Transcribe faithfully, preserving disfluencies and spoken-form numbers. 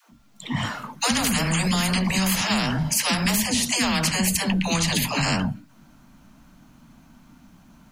One of them reminded me of her, so I messaged the artist and bought it for her.